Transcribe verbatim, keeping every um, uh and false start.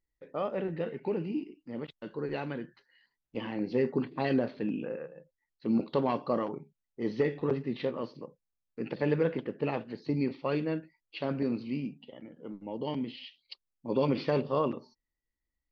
اه الرجال الكوره دي يا باشا، الكوره دي عملت يعني زي يكون حاله في ال- في المجتمع الكروي. ازاي الكوره دي تتشال اصلا؟ انت خلي بالك، انت بتلعب في السيمي فاينال تشامبيونز ليج، يعني الموضوع مش موضوع مش سهل خالص.